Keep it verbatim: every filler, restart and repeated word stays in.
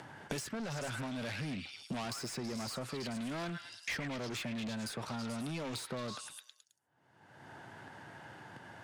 بسم الله الرحمن الرحیم. مؤسسه مصاف ایرانیان شما را به شنیدن سخنرانی استاد